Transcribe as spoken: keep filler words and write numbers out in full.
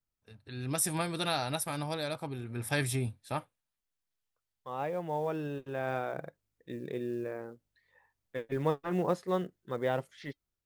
الماسيف مايند ده انا أنا اسمع ان هو له علاقه بال فايف جي، صح؟ ايوه، ما هو ال ال ال المايمو اصلا ما بيعرفش